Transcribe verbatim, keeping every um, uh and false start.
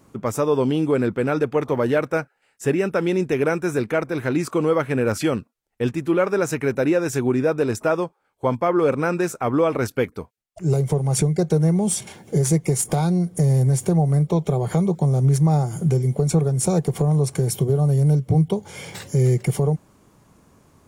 El pasado domingo en el penal de Puerto Vallarta serían también integrantes del cártel Jalisco Nueva Generación. El titular de la Secretaría de Seguridad del Estado, Juan Pablo Hernández, habló al respecto. La información que tenemos es de que están en este momento trabajando con la misma delincuencia organizada, que fueron los que estuvieron ahí en el punto, eh, que fueron...